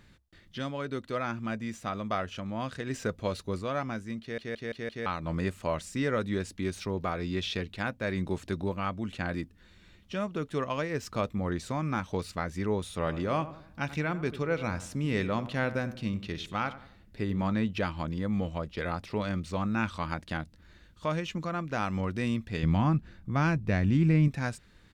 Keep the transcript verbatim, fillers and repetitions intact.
جناب آقای دکتر احمدی سلام بر شما. خیلی سپاسگزارم از اینکه برنامه فارسی رادیو اس بی اس رو برای شرکت در این گفتگو قبول کردید. جناب دکتر آقای اسکات موریسون نخست وزیر استرالیا اخیراً به طور رسمی اعلام کردند که این کشور پیمان جهانی مهاجرت رو امضا نخواهد کرد. خواهش میکنم در مورد این پیمان و دلیل این تصمیم